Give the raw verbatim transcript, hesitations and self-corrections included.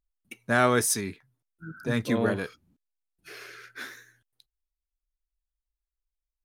Now I see. Thank you, oh. Reddit.